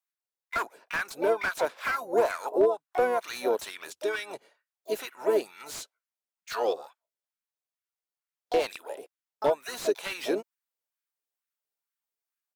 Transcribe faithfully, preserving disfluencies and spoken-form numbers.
Oh, and no matter how well or badly your team is doing, if it rains, draw. Anyway, on this occasion,